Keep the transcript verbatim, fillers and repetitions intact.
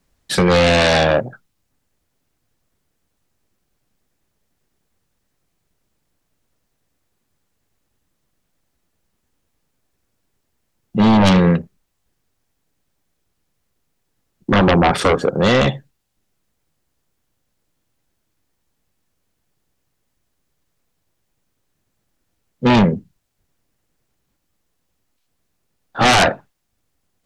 ですね。うん。まあまあまあ、そうですよね。うん。はい。